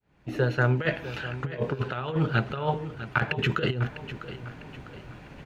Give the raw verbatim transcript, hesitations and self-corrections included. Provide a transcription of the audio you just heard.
bisa sampai dua puluh tahun atau ada juga yang juga